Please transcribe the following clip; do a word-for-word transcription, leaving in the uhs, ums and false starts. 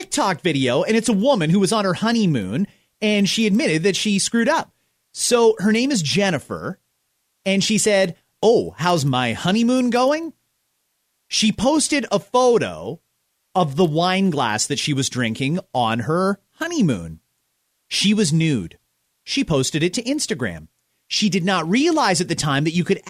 TikTok video, and it's a woman who was on her honeymoon, and she admitted that she screwed up. So her name is Jennifer, and she said, "Oh, how's my honeymoon going?" She posted a photo of the wine glass that she was drinking on her honeymoon. She was nude. She posted it to Instagram. She did not realize at the time that you could